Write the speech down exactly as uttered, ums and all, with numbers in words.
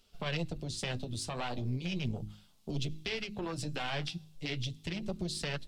quarenta por cento do salário mínimo, o de periculosidade é de trinta por cento